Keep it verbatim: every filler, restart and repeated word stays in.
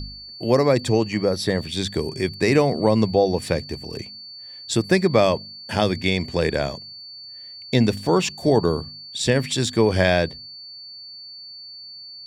what have I told you about San Francisco? If they don't run the ball effectively, so think about how the game played out. In the first quarter, San Francisco had